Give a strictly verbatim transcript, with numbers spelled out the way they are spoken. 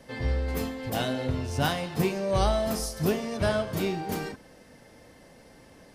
'cause I'd be lost without you.